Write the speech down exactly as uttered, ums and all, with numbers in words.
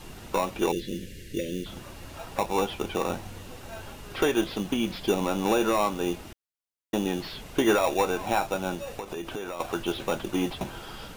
bronchioles and lungs, upper respiratory. Traded some beads to him, and later on the Indians figured out what had happened and what they traded off for just a bunch of beads.